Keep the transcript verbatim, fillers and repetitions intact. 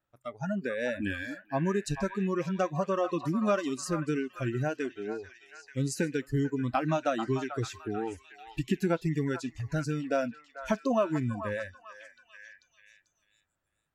같다고 하는데 네. 아무리 재택근무를 한다고 하더라도 누군가는 연수생들을 관리해야 되고 연수생들 교육은 뭐 날마다 이루어질 것이고 빅히트 같은 경우에 지금 방탄소년단 활동하고 있는데